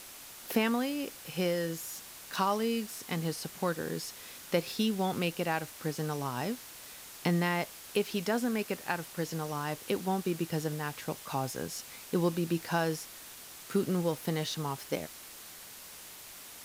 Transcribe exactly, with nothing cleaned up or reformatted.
family, his colleagues, and his supporters that he won't make it out of prison alive, and that if he doesn't make it out of prison alive, it won't be because of natural causes. It will be because Putin will finish him off there.